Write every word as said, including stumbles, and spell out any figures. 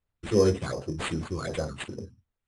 做一条图示出来这样子。